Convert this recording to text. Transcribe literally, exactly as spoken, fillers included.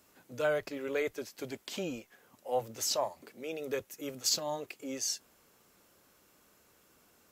directly related to the key of the song, meaning that if the song is